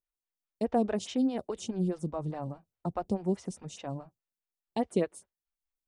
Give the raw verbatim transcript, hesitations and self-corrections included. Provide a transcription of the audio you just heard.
Это обращение очень ее забавляло, а потом вовсе смущало. «Отец!»